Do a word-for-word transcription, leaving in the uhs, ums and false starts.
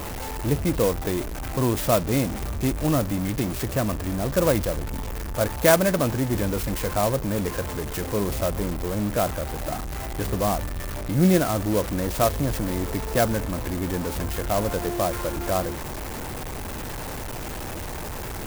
ਲਿਖਤੀ ਤੌਰ ਤੇ ਭਰੋਸਾ ਦੇਣ ਕਿ ਉਹਨਾਂ ਦੀ ਮੀਟਿੰਗ ਸਿੱਖਿਆ ਮੰਤਰੀ ਨਾਲ ਕਰਵਾਈ ਜਾਵੇਗੀ, ਪਰ ਕੈਬਨਿਟ ਮੰਤਰੀ ਵਿਜੇਂਦਰ ਸਿੰਘ ਸ਼ੇਖਾਵਤ ਨੇ ਲਿਖਤ ਵਿੱਚ ਭਰੋਸਾ ਦੇਣ ਤੋਂ ਇਨਕਾਰ ਕਰ ਦਿੱਤਾ, ਜਿਸ ਤੋਂ ਬਾਅਦ ਯੂਨੀਅਨ ਆਗੂ ਆਪਣੇ ਸਾਥੀਆਂ ਸਮੇਤ ਕੈਬਨਿਟ ਮੰਤਰੀ ਵਿਜੇਂਦਰ ਸਿੰਘ ਸ਼ੇਖਾਵਤ ਅਤੇ ਭਾਜਪਾ ਦੀ ਕਾਰ